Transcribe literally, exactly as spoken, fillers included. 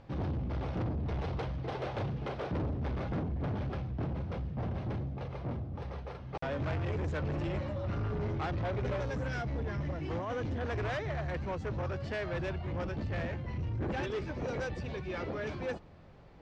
My name is Abhijit. I'm having a लग रहा है आपको यहाँ पर? बहुत अच्छा लग रहा है, एटमॉस्फेयर बहुत अच्छा है, वेदर भी बहुत अच्छा है। क्या चीज़ सबसे ज़्यादा अच्छी लगी आपको?